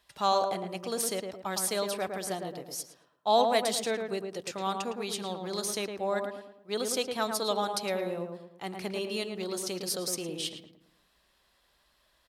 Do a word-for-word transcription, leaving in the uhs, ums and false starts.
Paul and Nicholas Sipp are sales representatives, all registered with the Toronto Regional Real Estate Board, Real Estate Council of Ontario, and Canadian Real Estate Association.